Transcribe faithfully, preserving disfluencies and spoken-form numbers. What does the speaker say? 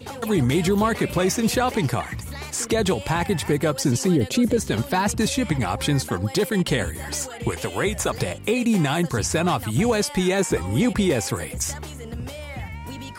every major marketplace and shopping cart. Schedule package pickups and see your cheapest and fastest shipping options from different carriers, with rates up to eighty-nine percent off U S P S and U P S rates.